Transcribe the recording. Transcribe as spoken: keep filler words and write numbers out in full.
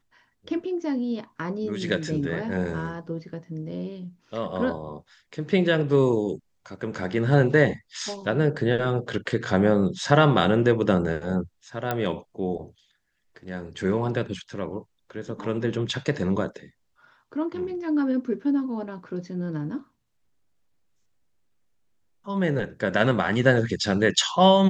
캠핑장이 노지 아닌 데인 같은데. 거야? 예. 아, 노지 같은데. 어, 그런, 어, 캠핑장도 가끔 가긴 하는데 어, 나는 그냥 그렇게 가면 사람 많은 데보다는 사람이 없고 그냥 조용한 데가 더 좋더라고. 그래서 그런 데를 좀 어, 찾게 되는 것 같아. 그런 음. 캠핑장 가면 불편하거나 그러지는 않아? 처음에는, 그러니까 나는 많이 다녀서 괜찮은데 처음